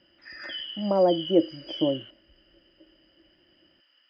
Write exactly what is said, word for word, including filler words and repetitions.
Молодец, Джой!